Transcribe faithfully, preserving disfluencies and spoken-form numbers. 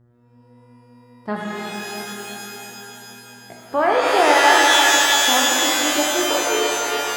Tá. Pois é.